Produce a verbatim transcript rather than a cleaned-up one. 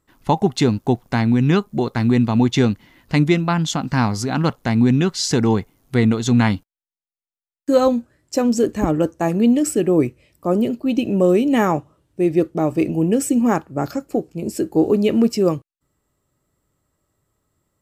Phó Cục trưởng Cục Tài nguyên nước, Bộ Tài nguyên và Môi trường, thành viên ban soạn thảo dự án luật Tài nguyên nước sửa đổi về nội dung này. Thưa ông, trong dự thảo luật Tài nguyên nước sửa đổi có những quy định mới nào về việc bảo vệ nguồn nước sinh hoạt và khắc phục những sự cố ô nhiễm môi trường?